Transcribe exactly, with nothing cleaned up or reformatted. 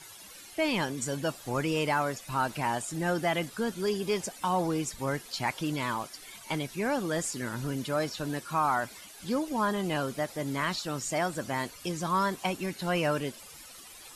Fans of the forty-eight hours podcast know that a good lead is always worth checking out. And if you're a listener who enjoys from the car, you'll want to know that the national sales event is on at your Toyota.